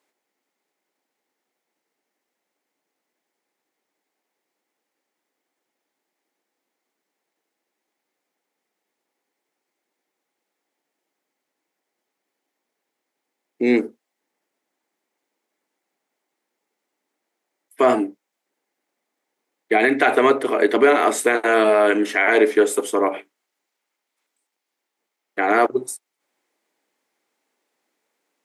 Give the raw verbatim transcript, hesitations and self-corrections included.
إمم. فاهمك. يعني أنت اعتمدت خ طب أنا أصل أنا مش عارف يا اسطى بصراحة. يعني أنا بُص